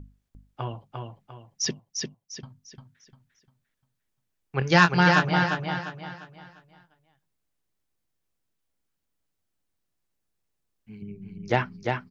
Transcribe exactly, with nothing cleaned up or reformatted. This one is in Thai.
อ๋ออ๋ออ๋อสิบสิบสิบสิบสิบมันยากมากมากมากอืมยากยาก